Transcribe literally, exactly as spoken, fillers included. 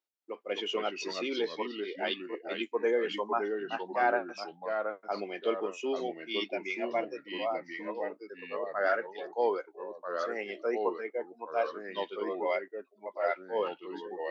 los precios son precios accesibles, son accesibles porque hay, hay, hay hipotecas que son más, más caras, más caras al momento del consumo y también aparte de pagar el cover. Entonces en esta hipoteca como tal no te tengo que pagar el cover.